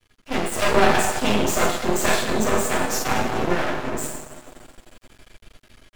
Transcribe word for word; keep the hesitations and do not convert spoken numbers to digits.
Hence, at last came such concessions as satisfied the Americans.